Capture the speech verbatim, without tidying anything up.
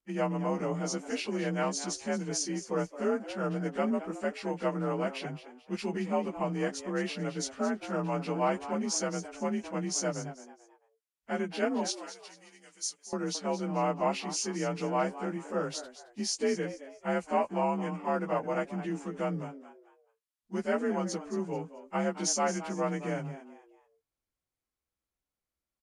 Yamamoto has officially announced his candidacy for a third term in the Gunma Prefectural Governor election, which will be held upon the expiration of his current term on July twenty-seventh, twenty twenty-seven. At a general strategy meeting of his supporters held in Maebashi City on July thirty-first, he stated, "I have thought long and hard about what I can do for Gunma. With everyone's approval, I have decided to run again."